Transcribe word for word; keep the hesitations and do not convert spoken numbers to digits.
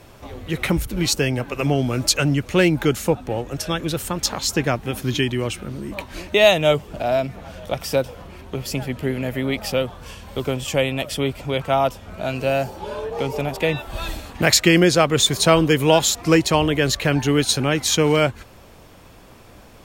You're comfortably staying up at the moment and you're playing good football, and tonight was a fantastic advert for the J D Welsh Premier League. Yeah, no, um, like I said, we seem to be improving every week, so we'll go into training next week, work hard and uh, go to the next game. Next game is Aberystwyth Town. They've lost late on against Cefn Druid tonight, so uh,